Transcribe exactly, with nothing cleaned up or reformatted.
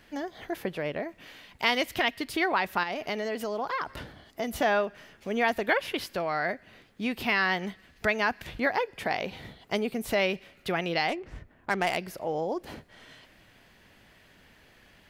the refrigerator, and it's connected to your Wi-Fi, and then there's a little app. And so when you're at the grocery store, you can bring up your egg tray, and you can say, do I need eggs? Are my eggs old?